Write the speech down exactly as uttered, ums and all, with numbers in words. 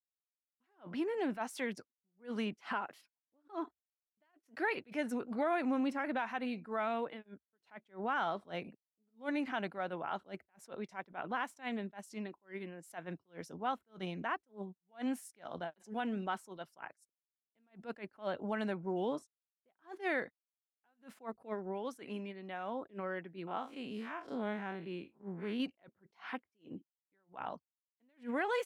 Wow, being an investor is really tough. Well, that's great because w- growing, when we talk about how do you grow and protect your wealth, like learning how to grow the wealth, like that's what we talked about last time, investing according to the seven pillars of wealth building. That's a- one skill, that's one muscle to flex. In my book, I call it one of the rules. The other of the four core rules that you need to know in order to be wealthy, you have to learn how to be great at protecting your wealth. And there's really